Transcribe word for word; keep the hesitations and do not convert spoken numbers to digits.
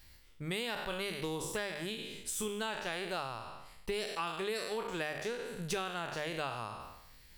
में अपने दोस्तै गी सुनना चाहिदा हा ते अगले होटलै च जाना चाहिदा हा